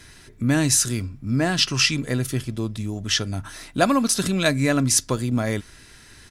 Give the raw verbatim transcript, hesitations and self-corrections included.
מאה ועשרים, מאה ושלושים אלף יחידות דיור בשנה. למה לא מצליחים להגיע למספרים האלה?